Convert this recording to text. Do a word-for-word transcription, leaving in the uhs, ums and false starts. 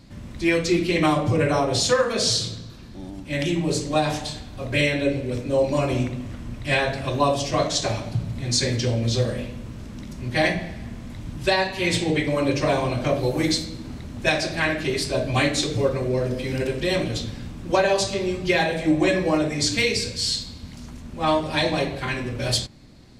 D O T came out, put it out of service, and he was left abandoned with no money at a Love's truck stop in Saint Joe, Missouri. Okay? That case will be going to trial in a couple of weeks. That's the kind of case that might support an award of punitive damages. What else can you get if you win one of these cases? Well, I like kind of the best